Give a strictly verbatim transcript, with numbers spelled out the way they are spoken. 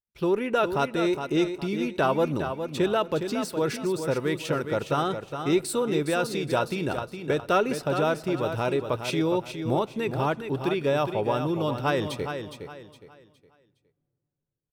Florida ખાતે એક TV ટાવરનું છેલ્લા પચ્ચીસ વર્ષનું સર્વેક્ષણ કરતાં એકસો નેવ્યાસી જાતિના બેતાલીસ હજારથી વધારે પક્ષીઓ મોતને ઘાટ ઉતરી ગયા હોવાનું નોંધાયેલ છે.